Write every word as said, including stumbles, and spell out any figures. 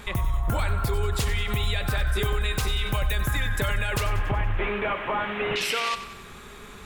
One, two, three, me a chat unity, but them still turn around, point finger for me. So